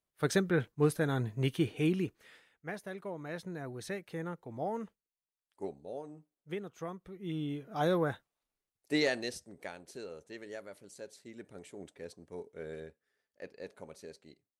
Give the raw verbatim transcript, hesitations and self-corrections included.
For eksempel modstanderen Nikki Haley. Mads Dalgaard Madsen er U S A-kender. Godmorgen. Godmorgen. Vinder Trump i Iowa? Det er næsten garanteret. Det vil jeg i hvert fald satse hele pensionskassen på, øh, at, at kommer til at ske.